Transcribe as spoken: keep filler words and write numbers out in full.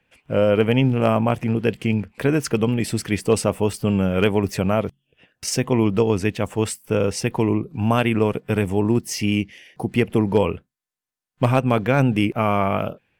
Revenind la Martin Luther King, credeți că Domnul Iisus Hristos a fost un revoluționar? Secolul douăzeci a fost secolul marilor revoluții cu pieptul gol. Mahatma Gandhi a